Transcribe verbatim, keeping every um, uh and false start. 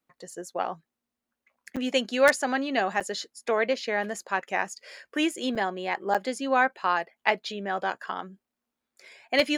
practice as well. If you think you or someone you know has a sh- story to share on this podcast, please email me at lovedasyouarepod at gmail dot com. And if you